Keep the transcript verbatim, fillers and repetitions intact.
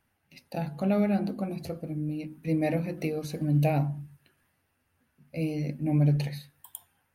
Estás colaborando con nuestro primer objetivo segmentado. Eh, número tres.